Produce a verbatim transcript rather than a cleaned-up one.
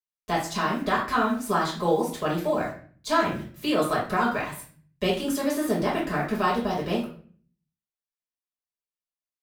That's chime.com slash goals twenty-four. Chime feels like progress. Banking services and debit card provided by the bank.